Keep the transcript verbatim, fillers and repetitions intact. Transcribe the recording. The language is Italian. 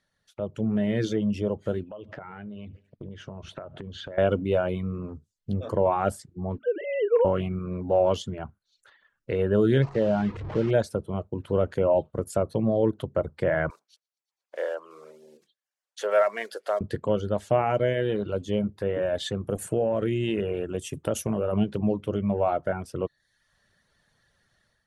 stato un mese in giro per i Balcani, quindi sono stato in Serbia, in, in Croazia, in Montenegro, in Bosnia. E devo dire che anche quella è stata una cultura che ho apprezzato molto perché ehm, c'è veramente tante cose da fare, la gente è sempre fuori e le città sono veramente molto rinnovate, anzi lo